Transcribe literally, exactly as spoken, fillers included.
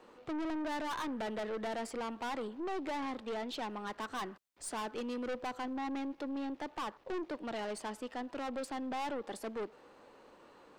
Penyelenggaraan Bandar Udara Silampari, Mega Hardiansyah mengatakan, saat ini merupakan momentum yang tepat untuk merealisasikan terobosan baru tersebut.